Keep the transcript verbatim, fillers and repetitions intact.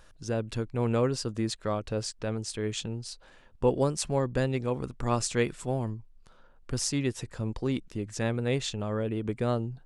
Zeb took no notice of these grotesque demonstrations, but once more bending over the prostrate form, proceeded to complete the examination already begun.